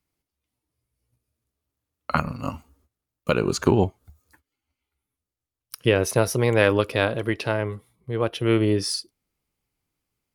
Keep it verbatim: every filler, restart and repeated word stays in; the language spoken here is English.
I don't know, but it was cool. Yeah, it's not something that I look at every time we watch movies.